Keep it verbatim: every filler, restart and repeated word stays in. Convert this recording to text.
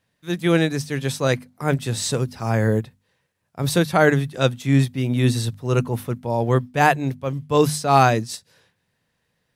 They're doing it is they're just like, I'm just so tired. I'm so tired of, of Jews being used as a political football. We're batting on both sides.